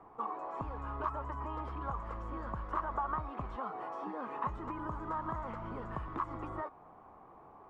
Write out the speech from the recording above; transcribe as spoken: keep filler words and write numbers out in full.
Lost self-esteem, she low. Yeah, talk about mine, you get drunk. Yeah, I should be losing my mind. Yeah, bitches be selling.